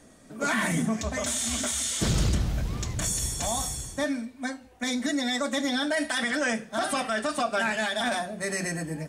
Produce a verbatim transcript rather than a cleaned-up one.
อ๋อเต้นเพลงขึ้นยังไงก็เต้นอย่างนั้นเต้นตายแบบนั้นเลยทดสอบหน่อยทดสอบหน่อยได้ได้ได้เดี๋ยวเดี๋ยวเดี๋ยว